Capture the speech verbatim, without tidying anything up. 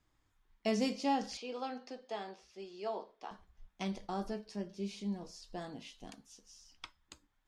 As a child, she learned to dance the jota and other traditional Spanish dances.